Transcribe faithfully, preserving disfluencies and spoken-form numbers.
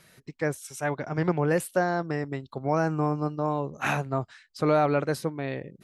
Críticas, o sea, a mí me molesta, me, me incomoda, no, no, no, ah, no, solo de hablar de eso me,